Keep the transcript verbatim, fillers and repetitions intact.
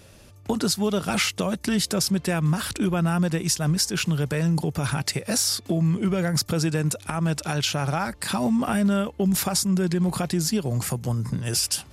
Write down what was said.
Und es wurde rasch deutlich, dass mit der Machtübernahme der islamistischen Rebellengruppe H T S um Übergangspräsident Ahmed al-Sharaa kaum eine umfassende Demokratisierung verbunden ist.